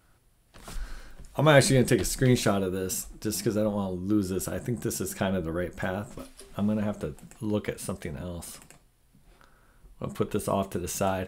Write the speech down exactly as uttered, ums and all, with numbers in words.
I'm actually going to take a screenshot of this just because I don't want to lose this. I think this is kind of the right path, but I'm going to have to look at something else. I'll put this off to the side.